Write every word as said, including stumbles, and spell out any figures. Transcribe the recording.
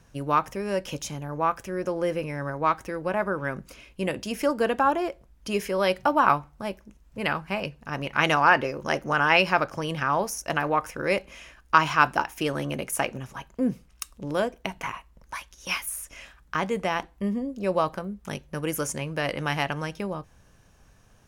You walk through the kitchen or walk through the living room or walk through whatever room, you know, do you feel good about it? Do you feel like, oh, wow, like, you know, hey, I mean, I know I do. Like when I have a clean house and I walk through it, I have that feeling and excitement of like, mm, look at that. Like, yes, I did that. Mm-hmm, you're welcome. Like nobody's listening, but in my head, I'm like, you're welcome.